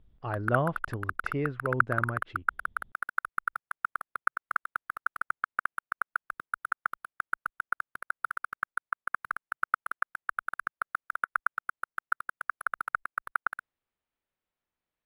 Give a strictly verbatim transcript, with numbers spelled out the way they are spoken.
I laughed till the tears rolled down my cheek.